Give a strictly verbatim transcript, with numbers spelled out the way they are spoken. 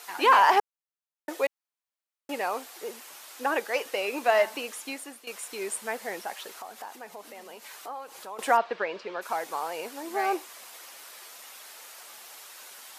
Yeah. Which, you know, it's not a great thing, but the excuse is the excuse. My parents actually call it that, my whole family. Oh, don't drop the brain tumor card, Molly. I'm like, well, right.